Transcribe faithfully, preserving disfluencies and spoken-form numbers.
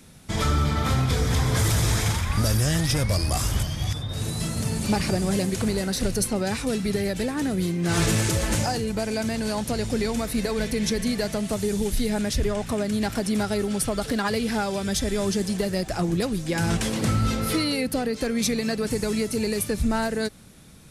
منال جاب الله. مرحبا واهلا بكم الى نشرة الصباح، والبداية بالعناوين. البرلمان ينطلق اليوم في دورة جديدة تنتظره فيها مشاريع قوانين قديمة غير مصادق عليها ومشاريع جديدة ذات أولوية. في إطار الترويج للندوة الدولية للاستثمار